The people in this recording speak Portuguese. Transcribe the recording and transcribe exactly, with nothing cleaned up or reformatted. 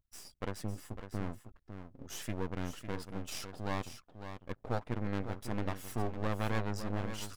parece um foguetão, os fila brancos parecem um chocolate, a qualquer momento vai começar a mandar fogo, levar edas enormes de